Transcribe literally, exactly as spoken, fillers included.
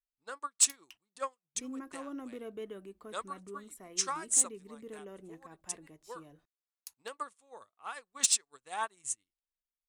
Number two, we don't do it that way. Number three, we tried something like that before and it didn't work. Number four, I wish it were that easy.